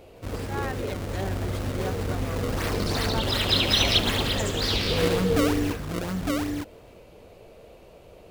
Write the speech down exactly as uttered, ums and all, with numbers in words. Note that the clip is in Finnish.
Säälien pystyi jatkamaan.